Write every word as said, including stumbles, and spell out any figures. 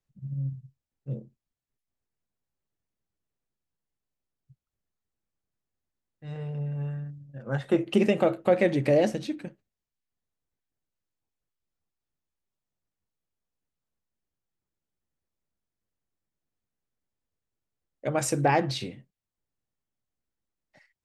Sim. É, eu acho que, que, que tem qual, qual que é a dica? É essa a dica? É uma cidade?